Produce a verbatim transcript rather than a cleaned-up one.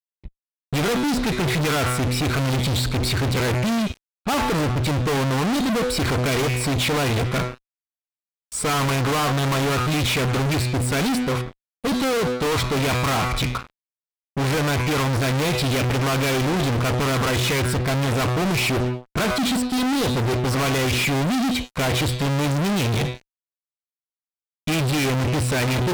Европейской конфедерации психоаналитической психотерапии, автор запатентованного метода психокоррекции человека. Самое главное мое отличие от других специалистов – это то, что я практик. Уже на первом занятии я предлагаю людям, которые обращаются ко мне за помощью, практические методы, позволяющие увидеть качественные изменения. Идея написания